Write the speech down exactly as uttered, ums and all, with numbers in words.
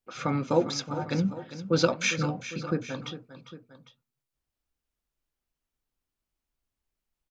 from Volkswagen was optional equipment.